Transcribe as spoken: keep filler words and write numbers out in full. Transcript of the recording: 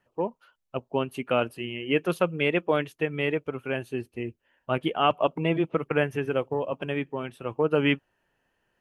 को अब कौन सी कार चाहिए। ये तो सब मेरे पॉइंट्स थे, मेरे प्रेफरेंसेस थे। बाकी आप अपने भी प्रेफरेंसेस रखो, अपने भी पॉइंट्स रखो, तभी